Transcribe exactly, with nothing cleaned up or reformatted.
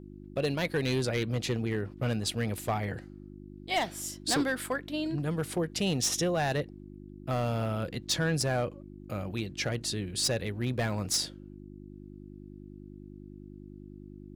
But in micro news, I mentioned we were running this Ring of Fire. Yes, number so, fourteen. Number fourteen, still at it. Uh, it turns out uh, we had tried to set a rebalance